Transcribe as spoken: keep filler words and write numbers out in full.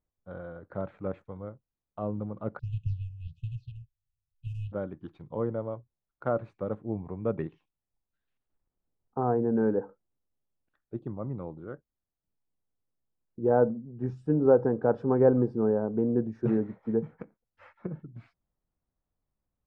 Ee, karşılaşmamı alnımın akıllı için oynamam. Karşı taraf umurumda değil. Aynen öyle. Peki Mami ne olacak? Ya düşsün zaten karşıma gelmesin o ya. Beni de düşürüyor gitgide.